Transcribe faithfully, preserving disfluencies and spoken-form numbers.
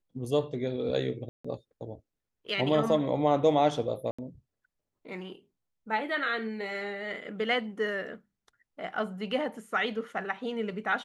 بالظبط كده، ايوه بنتاخر طبعا. هم يعني اصلا هم هم عندهم عشاء بقى، فاهم. يعني بعيدا عن آه، بلاد، آه، قصدي جهة الصعيد والفلاحين اللي بيتعشوا